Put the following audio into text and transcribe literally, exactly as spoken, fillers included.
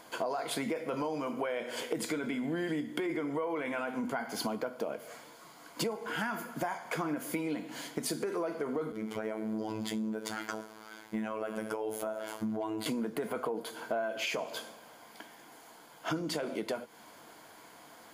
I'll actually get the moment where it's going to be really big and rolling and I can practice my duck dive. Do you have that kind of feeling? It's a bit like the rugby player wanting the tackle, you know, like the golfer wanting the difficult uh, shot. Hunt out your duck.